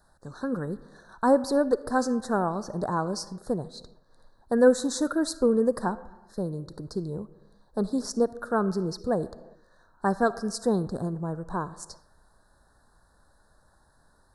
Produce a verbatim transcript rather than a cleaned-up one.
Though hungry, I observed that Cousin Charles and Alice had finished, and though she shook her spoon in the cup, feigning to continue, and he snipped crumbs in his plate, I felt constrained to end my repast.